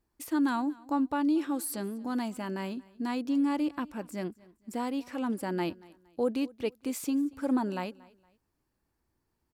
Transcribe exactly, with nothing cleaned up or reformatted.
सानाव कम्पानी हाउसजों गनायजानाय नायदिंआरि आफादजों जारि खालामजानाय अडिट प्रेक्टिसिं फोरमानलाइ।